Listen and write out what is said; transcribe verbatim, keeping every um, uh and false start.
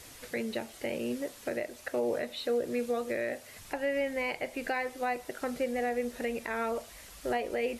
friend Justine, so that's cool if she'll let me vlog her. Other than that, if you guys like the content that I've been putting out lately,